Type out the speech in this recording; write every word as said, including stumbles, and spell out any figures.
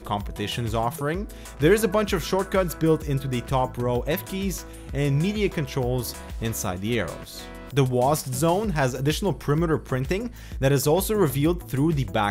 competition is offering. There is a bunch of shortcuts built into the top row F keys and media controls inside the arrows. The W A S D zone has additional perimeter printing that is also revealed through the back